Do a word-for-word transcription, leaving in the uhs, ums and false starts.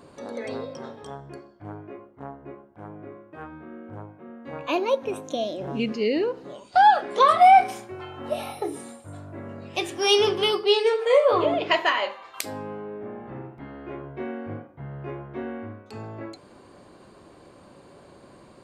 three. I like this game. You do? Yeah. Oh, got it! Yes! It's green and blue, green and blue. Yay, high five.